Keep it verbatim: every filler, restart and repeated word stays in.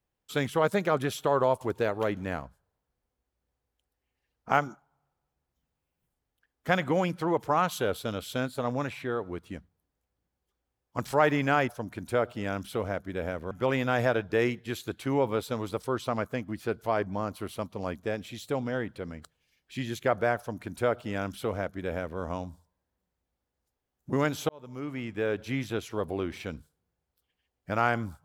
So I think I'll just start off with that right now. I'm kind of going through a process in a sense, and I want to share it with you. On Friday night from Kentucky, I'm so happy to have her. Billy and I had a date, just the two of us, and it was the first time I think we said five months or something like that, and she's still married to me. She just got back from Kentucky, and I'm so happy to have her home. We went and saw the movie, The Jesus Revolution, and I'm